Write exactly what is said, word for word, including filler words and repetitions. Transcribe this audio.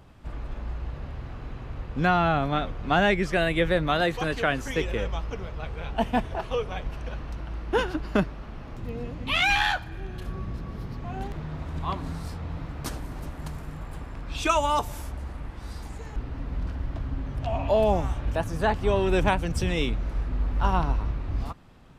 No, my, my leg is gonna give in. My leg's gonna try and stick it. My hood went like that. I was like... um, show off! Oh, that's exactly what would have happened to me. Ah.